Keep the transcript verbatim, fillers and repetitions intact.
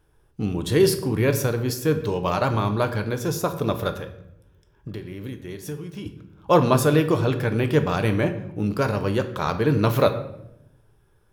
مجھے اس courier service سے دوبارہ معاملہ کرنے سے سخت نفرت ہے۔ ڈیلیوری دیر سے ہوئی تھی اور مسئلے کو حل کرنے کے بارے میں ان کا رویہ قابل نفرت۔